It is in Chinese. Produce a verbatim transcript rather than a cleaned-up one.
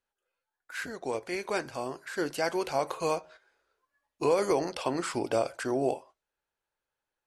赤果杯冠藤是夹竹桃科鹅绒藤属的植物。